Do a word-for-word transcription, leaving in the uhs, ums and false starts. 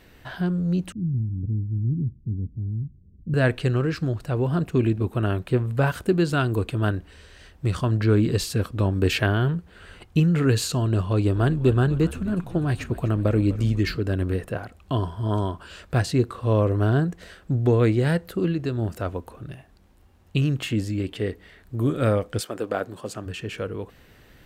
هم میتونم رزومه داشته باشم، در کنارش محتوا هم تولید بکنم که وقت به زنگا که من میخوام جایی استخدام بشم، این رسانه های من به من بتونن کمک بکنم برای دیده شدن بهتر. آها، پس یه کارمند باید تولید محتوا کنه. این چیزیه که قسمت بعد میخواستم بهش اشاره بکنم.